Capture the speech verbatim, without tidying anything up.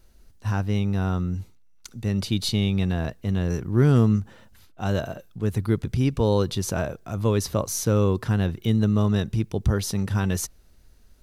having um, been teaching in a in a room uh, with a group of people, it just I, I've always felt so kind of in the moment, people person kind of